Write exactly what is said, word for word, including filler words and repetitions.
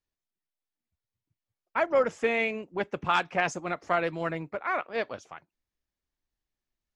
I wrote a thing with the podcast that went up Friday morning, but I don't, it was fine.